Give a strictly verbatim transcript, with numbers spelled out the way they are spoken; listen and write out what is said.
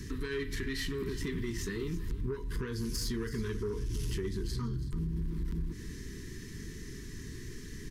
A very traditional nativity scene. What presents do you reckon they brought Jesus?